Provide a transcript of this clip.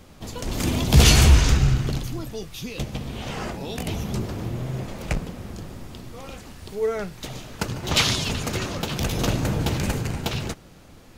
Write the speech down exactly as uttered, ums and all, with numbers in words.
Triple kill. Oh. Kuran.